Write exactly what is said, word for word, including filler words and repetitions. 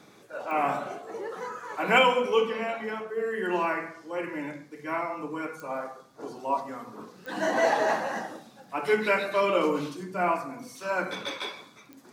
Uh, I know looking at me up here, you're like, wait a minute, the guy on the website was a lot younger. I took that photo in two thousand seven.